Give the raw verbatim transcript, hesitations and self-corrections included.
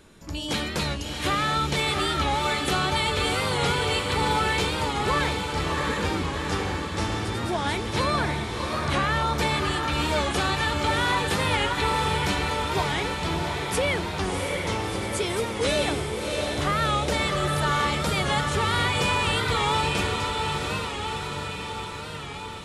How many horns on a unicorn? One. One horn. How many wheels on a bicycle? One, two. Two wheels. How many sides in a triangle?